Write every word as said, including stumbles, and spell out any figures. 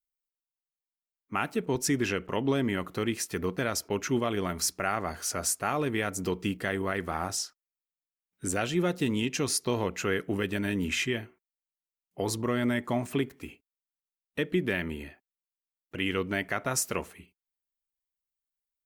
Máte pocit, že problémy, o ktorých ste doteraz počúvali len v správach, sa stále viac dotýkajú aj vás? Zažívate niečo z toho, čo je uvedené nižšie? Ozbrojené konflikty, epidémie, prírodné katastrofy.